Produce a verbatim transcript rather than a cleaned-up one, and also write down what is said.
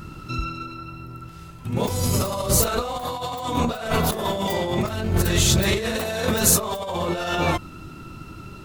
مولا سلام بر تو، من تشنه وصالم.